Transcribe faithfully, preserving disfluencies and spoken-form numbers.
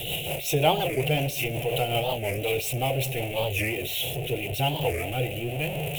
Serà una potència important en el món de les noves tecnologies utilitzant programari lliure,